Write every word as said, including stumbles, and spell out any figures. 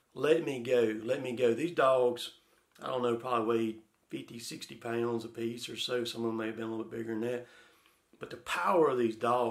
Let me go, let me go. These dogs, I don't know, probably weighed fifty, sixty pounds a piece or so. Some of them may have been a little bit bigger than that. But the power of these dogs,